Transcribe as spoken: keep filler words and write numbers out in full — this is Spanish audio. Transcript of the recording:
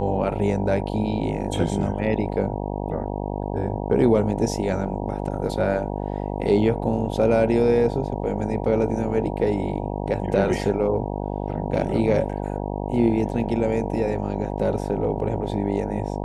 arrienda aquí en sí, Latinoamérica. Sí. Claro. Eh, pero igualmente sí ganan bastante. O sea, ellos con un salario de eso se pueden venir para Latinoamérica y gastárselo y, y vivir tranquilamente y además gastárselo. Por ejemplo, si vienes